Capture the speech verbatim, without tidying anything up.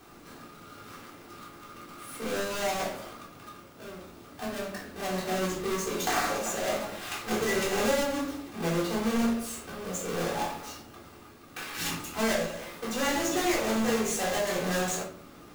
Alright, the time is starting at one thirty-seven right now, so